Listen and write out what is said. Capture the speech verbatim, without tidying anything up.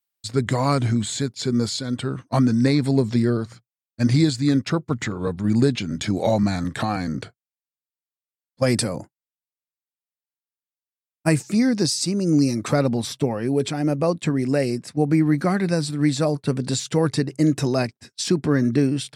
the God who sits in the center, on the navel of the earth, and he is the interpreter of religion to all mankind. Plato. I fear the seemingly incredible story which I am about to relate will be regarded as the result of a distorted intellect superinduced